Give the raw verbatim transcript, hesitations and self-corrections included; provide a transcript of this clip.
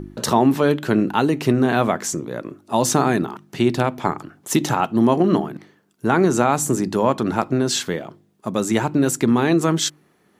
der Traumwelt können alle Kinder erwachsen werden, außer einer, Peter Pan. Zitat Nummer neun. Lange saßen sie dort und hatten es schwer, aber sie hatten es gemeinsam schwer.